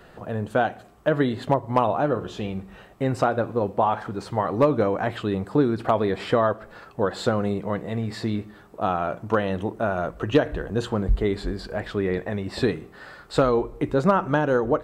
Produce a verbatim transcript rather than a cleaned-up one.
And in fact, every SmartBook model I've ever seen, inside that little box with the Smart logo actually includes probably a Sharp or a Sony or an N E C uh, brand uh, projector. And this one, in the case, is actually an N E C. So it does not matter what